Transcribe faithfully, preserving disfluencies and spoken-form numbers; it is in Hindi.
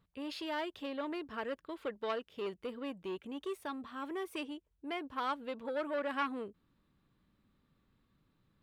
एशियाई खेलों में भारत को फुटबॉल खेलते हुए देखने की संभावना से ही मैं भाव विभोर हो रहा हूँ।